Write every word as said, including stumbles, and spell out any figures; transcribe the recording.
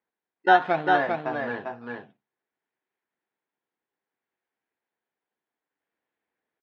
لا فهمان فهمان فهمان